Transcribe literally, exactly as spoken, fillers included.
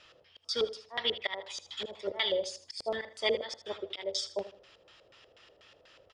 Sus hábitats naturales son las selvas tropicales húmedas.